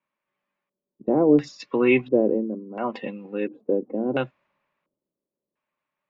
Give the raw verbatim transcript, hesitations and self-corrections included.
Taoists believe that in the mountain lives the god of